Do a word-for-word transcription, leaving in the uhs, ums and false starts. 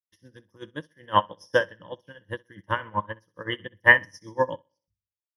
These include mystery novels set in alternate history timelines or even fantasy worlds.